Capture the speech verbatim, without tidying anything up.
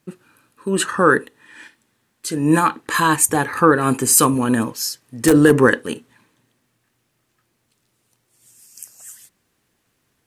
who's hurt to not pass that hurt on to someone else deliberately.